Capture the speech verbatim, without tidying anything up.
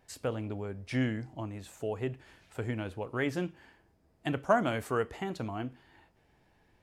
spelling the word Jew on his forehead for who knows what reason, and a promo for a pantomime